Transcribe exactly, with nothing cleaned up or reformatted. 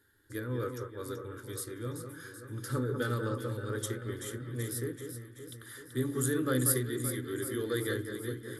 Genel olarak çok fazla konuşmayı seviyor ama bunu tam ben Allah'tan onlara çekmemişim. Neyse. Benim kuzenim de aynı senin dediğin gibi böyle bir olay geldiğinde